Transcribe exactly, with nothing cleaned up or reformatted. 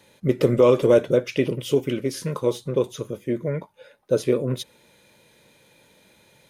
Mit dem World Wide Web steht uns so viel Wissen kostenlos zur Verfügung, dass wir uns